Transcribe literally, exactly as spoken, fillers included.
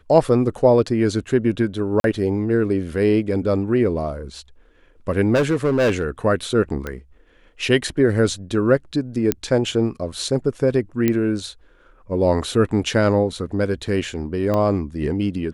Often the quality is attributed to writing merely vague and unrealized, but in Measure for Measure, quite certainly, Shakespeare has directed the attention of sympathetic readers along certain channels of meditation beyond the immediate